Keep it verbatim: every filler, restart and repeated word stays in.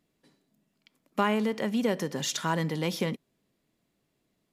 Violet erwiderte das strahlende Lächeln